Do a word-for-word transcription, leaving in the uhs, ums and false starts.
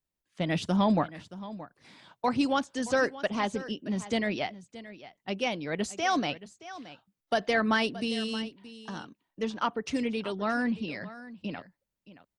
finish the homework finish the homework or he wants dessert he wants but hasn't dessert, eaten, but his, hasn't dinner eaten his dinner yet again you're at a stalemate, Again, you're at a stalemate. but there might but be, there might be um, there's an opportunity, to, opportunity learn to learn here you know you know